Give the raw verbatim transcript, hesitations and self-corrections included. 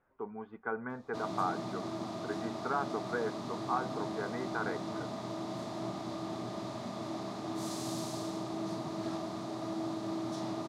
musicalmente da Faggio, registrato presso Altro Pianeta Records.